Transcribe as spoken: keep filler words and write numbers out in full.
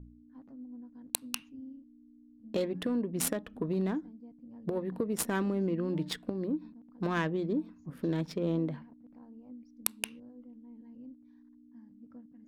ebitundu bisatu ku bina bw'obikubisaamu emirundi kikumi mu abiri ofuna kyenda.